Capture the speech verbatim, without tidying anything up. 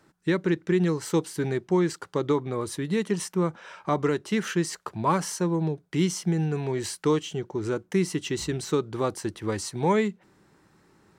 я предпринял собственный поиск подобного свидетельства, обратившись к массовому письменному источнику за тысяча семьсот двадцать восьмой